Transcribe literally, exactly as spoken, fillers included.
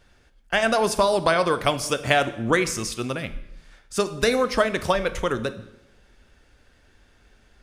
And that was followed by other accounts that had racist in the name. So they were trying to claim at Twitter that